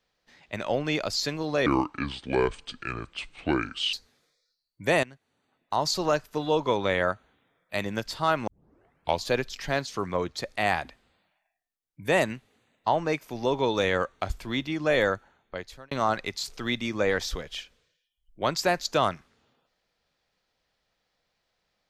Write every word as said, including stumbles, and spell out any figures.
and only a single layer is left in its place. Then, I'll select the logo layer, and in the timeline, I'll set its transfer mode to Add. Then, I'll make the logo layer a three D layer by turning on its three D layer switch. Once that's done,